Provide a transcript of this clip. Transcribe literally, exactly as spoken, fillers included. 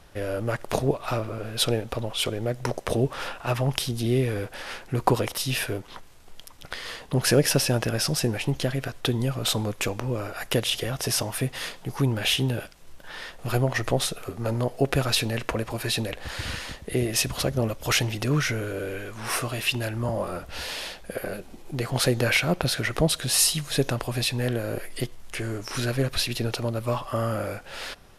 euh, Mac Pro, euh, sur les, pardon, sur les MacBook Pro avant qu'il y ait euh, le correctif. Euh. Donc c'est vrai que ça c'est intéressant, c'est une machine qui arrive à tenir son mode turbo à, à quatre gigahertz et ça en fait du coup une machine vraiment, je pense, maintenant opérationnelle pour les professionnels. Et c'est pour ça que dans la prochaine vidéo, je vous ferai finalement euh, euh, des conseils d'achat, parce que je pense que si vous êtes un professionnel euh, et que vous avez la possibilité notamment d'avoir un, euh,